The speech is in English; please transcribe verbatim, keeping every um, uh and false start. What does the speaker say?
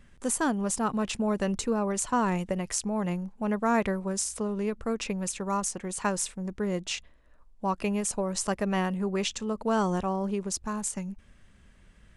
The sun was not much more than two hours high the next morning when a rider was slowly approaching Mister Rossiter's house from the bridge, walking his horse like a man who wished to look well at all he was passing.